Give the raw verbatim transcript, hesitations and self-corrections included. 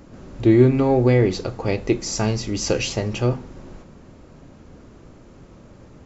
do you know where is Aquatic Science Research Centre